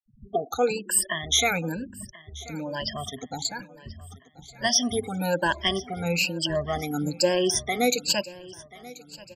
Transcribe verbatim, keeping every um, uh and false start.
or colleagues and sharing them, the more light-hearted the better. Letting people know about any promotions you are running on the days they noted.